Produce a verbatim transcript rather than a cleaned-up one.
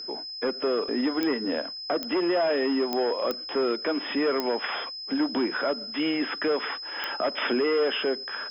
это явление, отделяя его от консервов любых, от дисков, от флешек,